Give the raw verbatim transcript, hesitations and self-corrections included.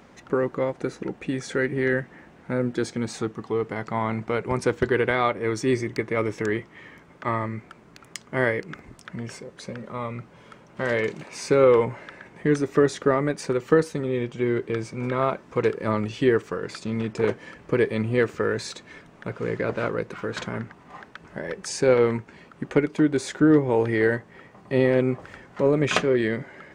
broke off this little piece right here. I'm just going to super glue it back on, but once I figured it out, it was easy to get the other three. Um, alright, let me stop saying, um, alright, so here's the first grommet. So the first thing you need to do is not put it on here first. You need to put it in here first. Luckily I got that right the first time. Alright, so you put it through the screw hole here, and, well, let me show you.